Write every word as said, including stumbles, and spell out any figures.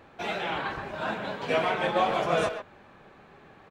Jangan dibawa masalah.